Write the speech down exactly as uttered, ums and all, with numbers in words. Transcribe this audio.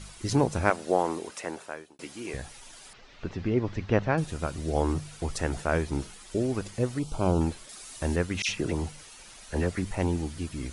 is not to have one or ten thousand a year, but to be able to get out of that one or ten thousand all that every pound and every shilling and every penny will give you.